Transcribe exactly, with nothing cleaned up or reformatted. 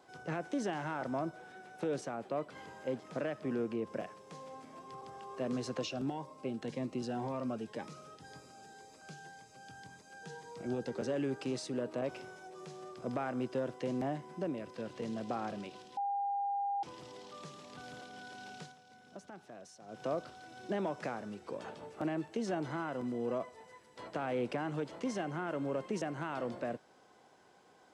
Tehát tizenhárman felszálltak egy repülőgépre. Természetesen ma, pénteken tizenharmadikán. Meg voltak az előkészületek, ha bármi történne, de miért történne bármi? Aztán felszálltak, nem akármikor, hanem tizenhárom óra tájékán, hogy tizenhárom óra tizenhárom perc